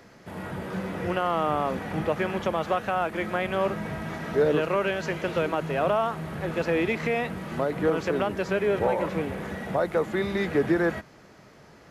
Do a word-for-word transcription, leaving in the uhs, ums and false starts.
una puntuación mucho más baja a Craig Minor. Bien. El error en ese intento de mate. Ahora el que se dirige Michael con el semblante Finley. serio es Michael oh. Finley. Michael Finley, que tiene